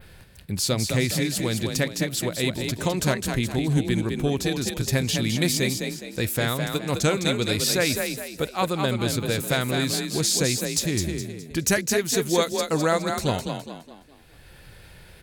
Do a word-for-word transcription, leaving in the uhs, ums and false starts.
In some cases, when detectives were able to contact people who'd been reported as potentially missing, they found that not only were they safe, but other members of their families were safe too. Detectives have worked around the clock.